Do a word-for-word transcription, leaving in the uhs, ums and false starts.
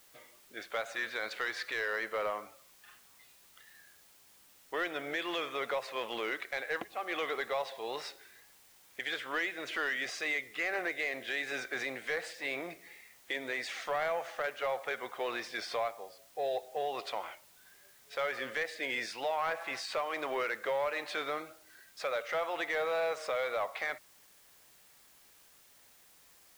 this passage, and it's very scary, but um, we're in the middle of the Gospel of Luke, and every time you look at the Gospels, if you just read them through, you see again and again Jesus is investing in these frail, fragile people called his disciples all, all the time. So he's investing his life, he's sowing the word of God into them, so they travel together, so they'll camp